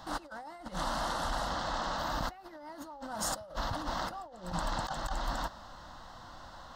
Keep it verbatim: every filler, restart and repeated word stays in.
Dang, you're at it. Dang, your head's all messed up. Go.